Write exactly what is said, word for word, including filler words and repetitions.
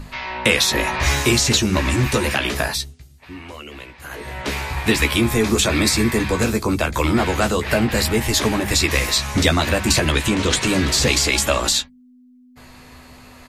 Ese, ese es un momento legalitas. Monumental. Desde quince euros al mes siente el poder de contar con un abogado tantas veces como necesites. Llama gratis al novecientos cien seiscientos sesenta y dos.